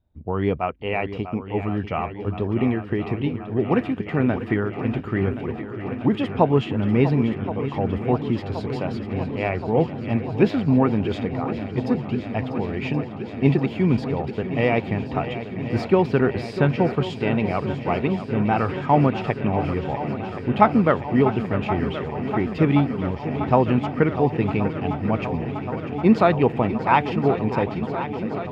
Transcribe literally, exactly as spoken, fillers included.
worry about A I taking over your job or diluting your creativity? Well, what if you could turn that fear into creative fuel? We've just published an amazing new book called The Four Keys to Success in an A I World, and this is more than just a guide. It's a deep exploration into the human skills that A I can't touch, the skills that are essential for standing out and thriving, no matter how much technology evolves. We're talking about real differentiators here: creativity, emotional intelligence, critical thinking, and much more. Inside, you'll find actionable insights